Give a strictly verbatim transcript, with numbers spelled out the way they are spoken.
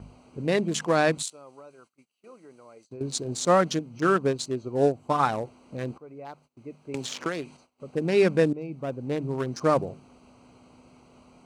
The men described some rather peculiar noises, and Sergeant Jervis is an old file and pretty apt to get things straight, but they may have been made by the men who were in trouble.